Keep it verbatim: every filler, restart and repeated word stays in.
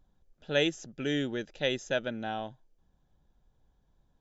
Place blue with K seven now.